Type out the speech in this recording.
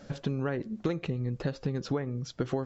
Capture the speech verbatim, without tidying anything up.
left and right, blinking and testing its wings before